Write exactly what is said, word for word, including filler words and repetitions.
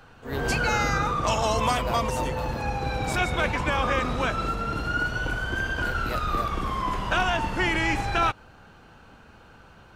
Oh, my, my mistake. Suspect is now heading west. Yep, yep, yep. L S P D, stop!